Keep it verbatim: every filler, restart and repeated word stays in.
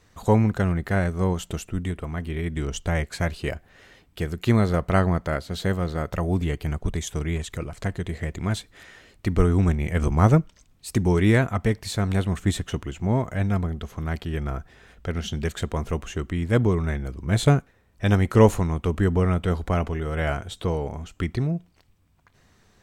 Ερχόμουν κανονικά εδώ στο στούντιο του Amagi Radio στα Εξάρχεια και δοκίμαζα πράγματα, σας έβαζα τραγούδια και να ακούτε ιστορίες και όλα αυτά και ό,τι είχα ετοιμάσει την προηγούμενη εβδομάδα. Στην πορεία απέκτησα μιας μορφής εξοπλισμό, ένα μαγνητοφωνάκι για να παίρνω συνεντεύξεις από ανθρώπους οι οποίοι δεν μπορούν να είναι εδώ μέσα, ένα μικρόφωνο το οποίο μπορώ να το έχω πάρα πολύ ωραία στο σπίτι μου